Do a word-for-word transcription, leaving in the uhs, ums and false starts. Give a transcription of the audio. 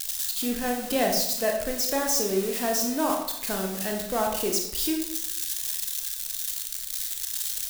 You have guessed that Prince Vasily has not come and brought his pu-